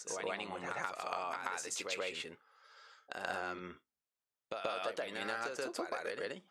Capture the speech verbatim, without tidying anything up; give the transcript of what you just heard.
or anyone would have are at this situation. Um, but I don't really know how to talk about it, really.